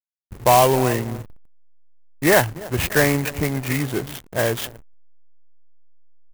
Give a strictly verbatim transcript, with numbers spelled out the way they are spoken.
following, yeah, the strange King Jesus as